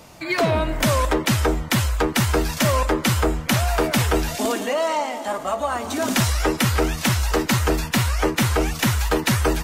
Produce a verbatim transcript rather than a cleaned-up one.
Boleh, tar bawa aja.